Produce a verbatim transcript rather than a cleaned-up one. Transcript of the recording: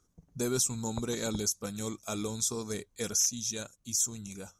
Debe su nombre al español Alonso de Ercilla y Zúñiga.